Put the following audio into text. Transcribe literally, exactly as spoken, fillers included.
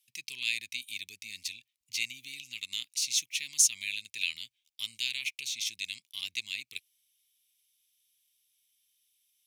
ആയിരത്തി തൊള്ളായിരത്തി ഇരുപത്തിയഞ്ചിൽ ജനീവയിൽ നടന്ന ശിശുക്ഷേമ സമ്മേളനത്തിലാണ് അന്താരാഷ്ട്ര ശിശുദിനം ആദ്യമായി